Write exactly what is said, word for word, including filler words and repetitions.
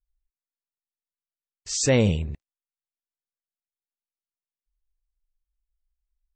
Sane.